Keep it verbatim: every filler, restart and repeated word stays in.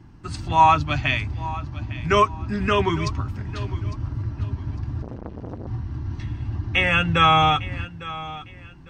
There's flaws, but hey, no, no movie's perfect. And, uh,